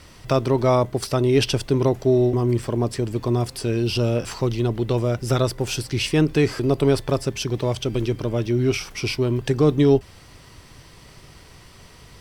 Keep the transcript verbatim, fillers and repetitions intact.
Ta droga powstanie jeszcze w tym roku. Mam informację od wykonawcy, że wchodzi na budowę zaraz po Wszystkich Świętych, natomiast prace przygotowawcze będzie prowadził już w przyszłym tygodniu.